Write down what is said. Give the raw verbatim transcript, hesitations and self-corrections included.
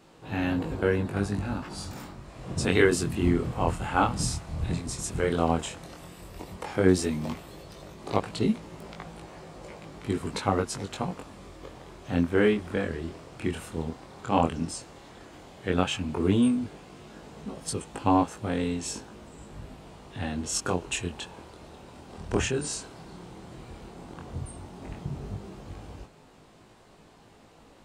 and a very imposing house. So here is a view of the house. As you can see, it's a very large, imposing property. Beautiful turrets at the top, and very, very beautiful gardens. Very lush and green, lots of pathways and sculptured bushes.